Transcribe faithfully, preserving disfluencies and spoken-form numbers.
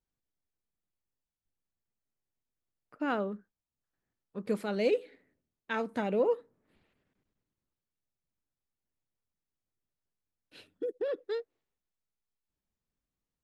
Qual? O que eu falei? Ah, o tarô?